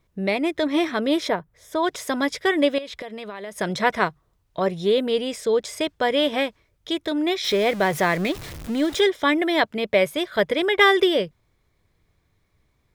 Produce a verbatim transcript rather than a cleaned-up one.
मैंने तुम्हें हमेशा सोच समझकर निवेश करने वाला समझा था और ये मेरी सोच से परे है कि तुमने शेयर बाज़ार में म्यूचुअल फंड में अपने पैसे खतरे में डाल दिए।